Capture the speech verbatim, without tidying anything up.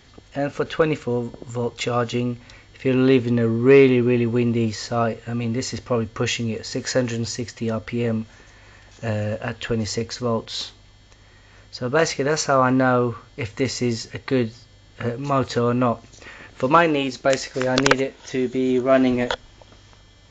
And for twenty-four volt charging, if you live in a really really windy site, I mean this is probably pushing it, six hundred sixty R P M uh, at twenty-six volts. So basically that's how I know if this is a good uh, motor or not. For my needs, basically I need it to be running at